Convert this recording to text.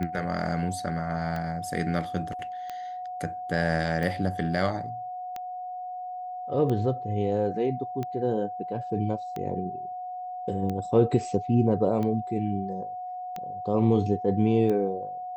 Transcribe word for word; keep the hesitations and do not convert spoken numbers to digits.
مع موسى مع سيدنا الخضر. كانت آه، رحلة في اللاوعي. اه بالظبط، هي زي الدخول كده في كهف النفس يعني. آه، خارق السفينة بقى ممكن آه، ترمز لتدمير